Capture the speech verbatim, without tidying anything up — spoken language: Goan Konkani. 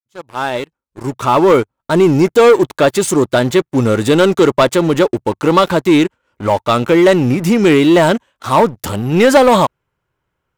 घराच्या भायर रुखावळ आनी नितळ उदकाच्या स्रोतांचें पुनर्जनन करपाच्या म्हज्या उपक्रमाखातीर लोकांकडल्यान निधी मेळिल्ल्यान हांव धन्य जालों हांव.